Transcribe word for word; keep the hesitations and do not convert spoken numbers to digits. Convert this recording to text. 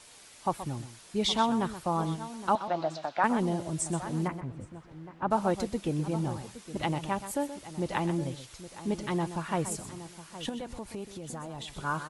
Hoffnung. Wir schauen nach vorn, auch wenn das Vergangene uns noch im Nacken sitzt. Aber heute beginnen wir neu. Mit einer Kerze, mit einem Licht, mit einer Verheißung. Schon der Prophet Jesaja sprach: